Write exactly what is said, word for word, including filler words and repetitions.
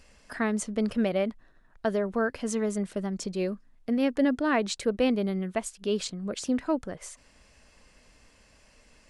Crimes have been committed, other work has arisen for them to do, and they have been obliged to abandon an investigation which seemed hopeless.